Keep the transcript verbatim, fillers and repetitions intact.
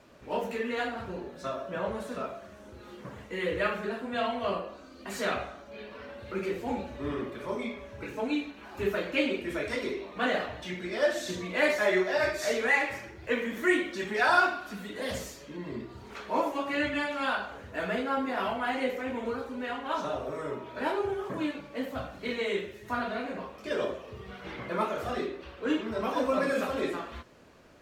Ovvio che lui aku sa mia onga sa. E abbiamo filato mia onga asa. Perché fongi? Mm, che fongi? Che fongi? Che fai che? Che fai che? Ma ja, G P S, G P S, A U X, A U X, M P three, G P A, G P S. Mm. Ovvio che lui e mai nga mea onga ele fai mo mula ku mea onga. Sa. E alo mo ku ele fa ele fa na grande ba. Che lo? E ma per fare? E ma con quello che fai?